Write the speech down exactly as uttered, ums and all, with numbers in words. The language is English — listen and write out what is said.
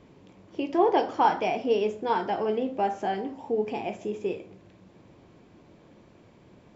he told the court that he is not the only person who can assist it